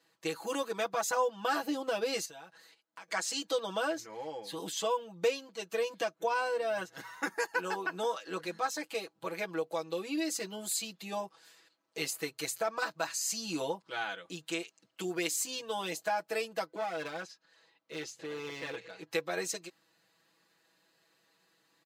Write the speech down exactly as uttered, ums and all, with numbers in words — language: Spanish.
Te juro que me ha pasado más de una vez, ¿eh? A casito nomás, no. Son veinte, treinta cuadras. Lo, no, lo que pasa es que, por ejemplo, cuando vives en un sitio este, que está más vacío, claro, y que tu vecino está a treinta cuadras, este, te parece que